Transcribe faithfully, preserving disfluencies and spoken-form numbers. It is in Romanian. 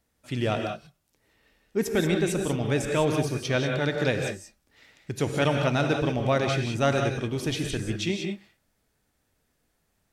Filiale. Îți permite să promovezi cauze sociale în care crezi. Îți oferă un canal de promovare și vânzare de produse și servicii